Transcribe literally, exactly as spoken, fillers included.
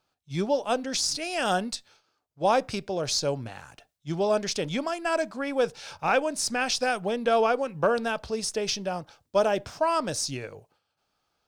you will understand why people are so mad. You will understand. You might not agree with, I wouldn't smash that window, I wouldn't burn that police station down, but I promise you,